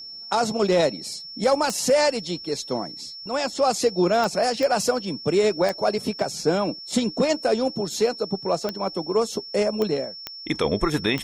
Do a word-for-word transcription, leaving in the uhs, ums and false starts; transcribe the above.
as mulheres. E é uma série de questões. Não é só a segurança, é a geração de emprego, é a qualificação. cinquenta e um por cento da população de Mato Grosso é mulher. Então, o presidente